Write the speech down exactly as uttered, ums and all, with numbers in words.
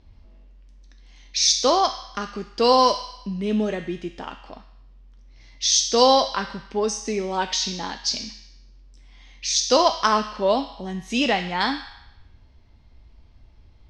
Što ako to ne mora biti tako? Što ako postoji lakši način? Što ako lanciranja